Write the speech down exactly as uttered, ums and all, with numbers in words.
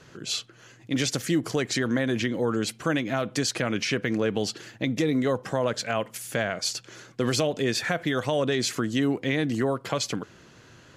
In just a few clicks, you're managing orders, printing out discounted shipping labels, and getting your products out fast. The result is happier holidays for you and your customers.